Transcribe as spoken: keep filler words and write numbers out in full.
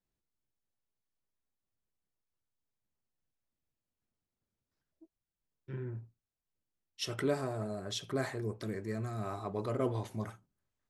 مم. شكلها شكلها حلو الطريقة دي، انا هبقى اجربها في مرة.